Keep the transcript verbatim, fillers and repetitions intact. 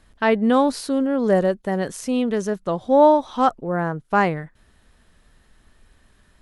I'd no sooner lit it than it seemed as if the whole hut were on fire.